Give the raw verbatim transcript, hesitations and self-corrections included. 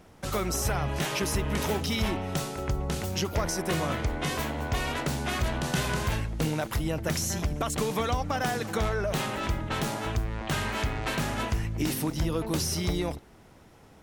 Comme ça, je sais plus trop qui. Je crois que c'était moi. On a pris un taxi parce qu'au volant pas d'alcool. Et il faut dire qu'aussi on